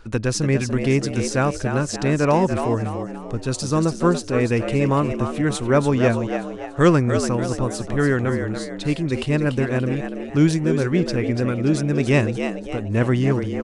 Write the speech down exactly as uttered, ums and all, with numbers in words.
The decimated brigades of the South could not stand at all before him, but just as on the first day they came on with the fierce rebel yell, hurling themselves upon superior numbers, taking the cannon of their enemy, losing them and retaking them and losing them again, but never yielding.